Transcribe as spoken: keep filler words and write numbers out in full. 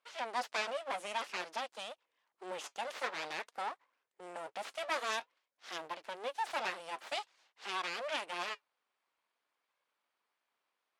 ہندوستانی وزیر خارجہ کی مشکل سوالات کو نوٹس کے بغیر ہینڈل کرنے کی صلاحیت سے حیران رہ گیا۔